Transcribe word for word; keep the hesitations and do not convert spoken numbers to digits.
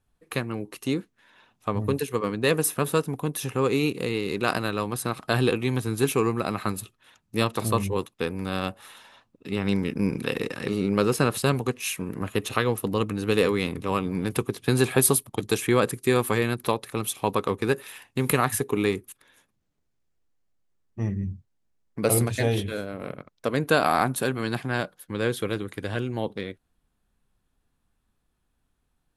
كانوا كتير، فما مم. كنتش ببقى متضايق، بس في نفس الوقت ما كنتش اللي هو ايه, إيه لا انا لو مثلا اهلي قالوا لي ما تنزلش اقول لهم لا انا هنزل. دي ما بتحصلش مم. برضه، لان آه، يعني م- المدرسه نفسها ما كنتش ما كانتش حاجه مفضله بالنسبه لي قوي، يعني لو ان انت كنت بتنزل حصص ما كنتش في وقت كتير فهي ان انت تقعد تكلم صحابك او كده، يمكن عكس الكليه. مم. طب بس ما انت كانش شايف. آه، طب انت عندي سؤال، بما ان احنا في مدارس ولاد وكده، هل الموضوع